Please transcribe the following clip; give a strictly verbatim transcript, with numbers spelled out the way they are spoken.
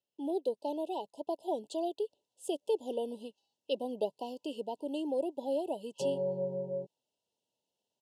ମୋ ଦୋକାନର ଆଖପାଖ ଅଞ୍ଚଳଟି ସେତେ ଭଲ ନୁହେଁ ଏବଂ ଡକାୟତି ହେବାକୁ ନେଇ ମୋର ଭୟ ରହିଛି।